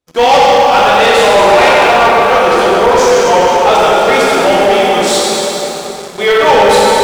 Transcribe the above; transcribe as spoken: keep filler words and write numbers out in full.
God, and it is our right and our privilege to worship God as the priest of all believers. We are those